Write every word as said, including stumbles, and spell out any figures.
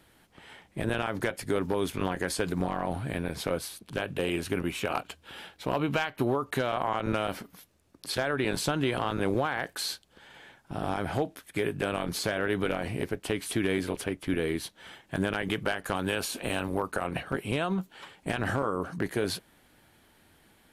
And then I've got to go to Bozeman, like I said, tomorrow, and so it's, that day is going to be shot. So I'll be back to work uh, on uh, Saturday and Sunday on the wax. Uh, I hope to get it done on Saturday, but I, if it takes two days, it'll take two days. And then I get back on this and work on her, him and her, because